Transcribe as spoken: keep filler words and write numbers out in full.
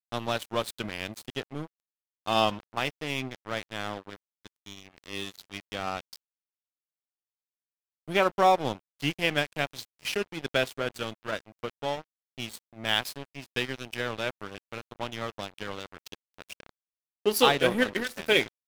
unless Russ demands to get moved. Um, my thing right now with the team is we've got we got a problem. D K Metcalf is, should be the best red zone threat in football. He's massive. He's bigger than Gerald Everett, but at the one yard line, Gerald Everett didn't touch him. Well, so I don't here, here's the thing.